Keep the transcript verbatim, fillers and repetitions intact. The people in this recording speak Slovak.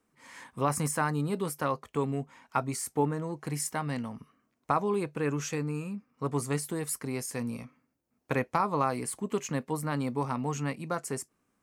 Vlastne sa ani nedostal k tomu, aby spomenul Krista menom. Pavol je prerušený, lebo zvestuje vzkriesenie. Pre Pavla je skutočné poznanie Boha možné iba cez